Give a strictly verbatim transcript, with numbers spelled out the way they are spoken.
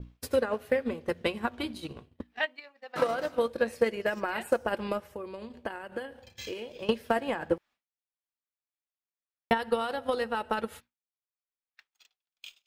misturar o fermento, é bem rapidinho. Agora vou transferir a massa para uma forma untada e enfarinhada. E agora vou levar para o